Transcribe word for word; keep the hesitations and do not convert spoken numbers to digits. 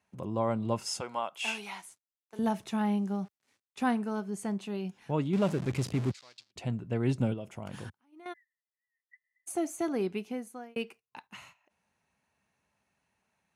that Lauren loves so much. Oh, yes. The love triangle. Triangle of the century. Well, you loved it because people try to pretend that there is no love triangle. I know. It's so silly because, like,